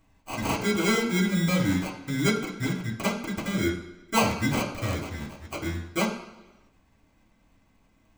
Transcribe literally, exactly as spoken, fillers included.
Instead of giving money and let the guilty party pay, why do not party, you think that?